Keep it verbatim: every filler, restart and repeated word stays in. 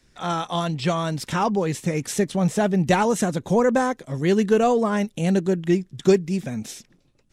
uh, on John's Cowboys take. six one seven, Dallas has a quarterback, a really good O-line, and a good good defense.